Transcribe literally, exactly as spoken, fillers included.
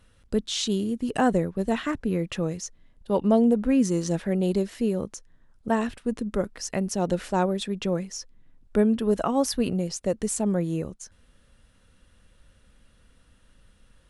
But she, the other, with a happier choice, dwelt 'mong the breezes of her native fields, laughed with the brooks, and saw the flowers rejoice, brimmed with all sweetness that the summer yields.